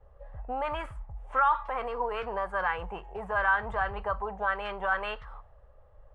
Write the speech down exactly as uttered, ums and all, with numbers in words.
Mini frock पहने हुए नजर आई थी। इस दौरान जानवी कपूर जाने अनजाने